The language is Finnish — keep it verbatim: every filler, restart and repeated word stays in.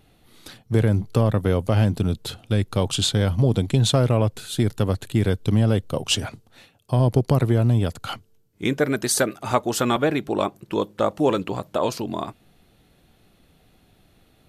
Veren tarve on vähentynyt leikkauksissa ja muutenkin sairaalat siirtävät kiireettömiä leikkauksia. Aapo Parviainen jatkaa. Internetissä hakusana veripula tuottaa puolen tuhatta osumaa.